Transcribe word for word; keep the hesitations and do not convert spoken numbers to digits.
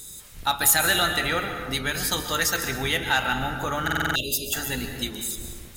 A pesar de lo anterior, diversos autores atribuyen a Ramón Corona varios hechos delictivos.